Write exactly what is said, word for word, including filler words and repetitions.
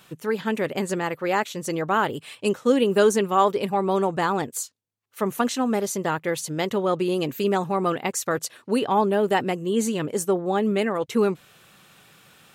three hundred enzymatic reactions in your body, including those involved in hormonal balance. From functional medicine doctors to mental well-being and female hormone experts, we all know that magnesium is the one mineral to improve